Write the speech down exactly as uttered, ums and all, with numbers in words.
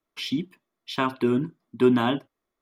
Sheep, Charlton, Donald.